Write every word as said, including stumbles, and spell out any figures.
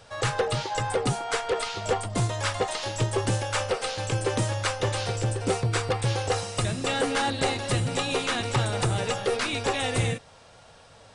चंगा नाले